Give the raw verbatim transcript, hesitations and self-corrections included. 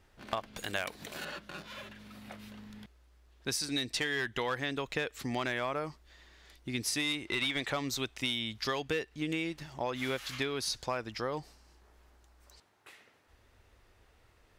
up and out. This is an interior door handle kit from one A Auto. You can see it even comes with the drill bit you need. All you have to do is supply the drill.